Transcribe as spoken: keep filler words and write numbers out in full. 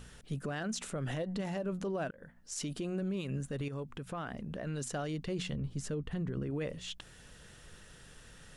He glanced from head to head of the letter, seeking the means that he hoped to find, and the salutation he so tenderly wished.